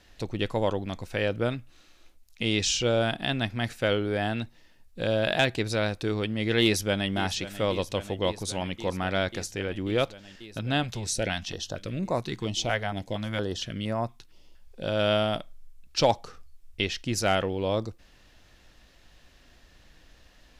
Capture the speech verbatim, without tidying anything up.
ugye kavarognak a fejedben, és ennek megfelelően elképzelhető, hogy még részben egy másik feladattal foglalkozol, amikor már elkezdtél egy újat. Tehát nem túl szerencsés. Tehát a munkahatékonyságának a növelése miatt csak és kizárólag